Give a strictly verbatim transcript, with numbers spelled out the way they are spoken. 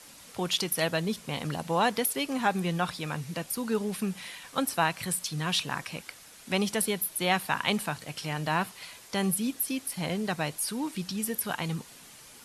Brot steht selber nicht mehr im Labor, deswegen haben wir noch jemanden dazu gerufen, und zwar Christina Schlagheck. Wenn ich das jetzt sehr vereinfacht erklären darf, dann sieht sie Zellen dabei zu, wie diese zu einem